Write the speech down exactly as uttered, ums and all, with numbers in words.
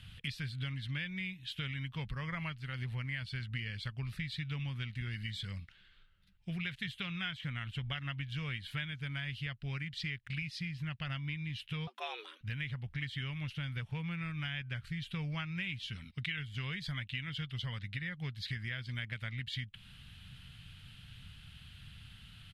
Είστε συντονισμένοι στο ελληνικό πρόγραμμα της ραδιοφωνίας ες μπι ες. Ακολουθεί σύντομο δελτίο ειδήσεων. Ο βουλευτής των Nationals, ο Barnaby Joyce, φαίνεται να έχει απορρίψει εκκλήσεις να παραμείνει στο κόμμα. Δεν έχει αποκλείσει όμως το ενδεχόμενο να ενταχθεί στο One Nation. Ο κύριος Joyce ανακοίνωσε το Σαββατοκύριακο ότι σχεδιάζει να εγκαταλείψει